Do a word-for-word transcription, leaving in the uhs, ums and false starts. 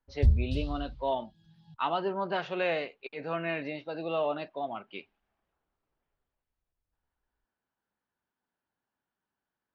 হচ্ছে বিল্ডিং অনেক কম। আমাদের মধ্যে আসলে এই ধরনের জিনিসপাতিগুলো অনেক কম আর কি।